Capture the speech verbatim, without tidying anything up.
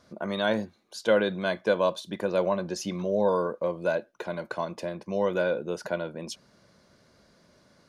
I mean, I started Mac DevOps because I wanted to see more of that kind of content, more of that those kind of ins-